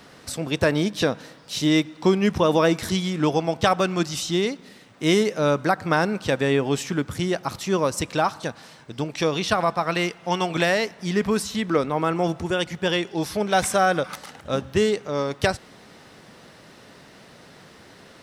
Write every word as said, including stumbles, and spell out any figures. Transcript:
Son britannique, qui est connu pour avoir écrit le roman Carbone modifié et euh, Black Man, qui avait reçu le prix Arthur C. Clarke. Donc euh, Richard va parler en anglais. Il est possible, normalement, vous pouvez récupérer au fond de la salle euh, des euh, casques.